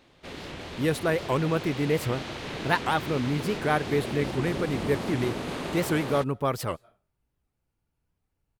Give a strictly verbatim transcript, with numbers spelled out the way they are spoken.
यसलाई अनुमति दिनेछ र आफ्नो निजी कार बेच्ने कुनै पनि व्यक्तिले त्यसै गर्नुपर्छ।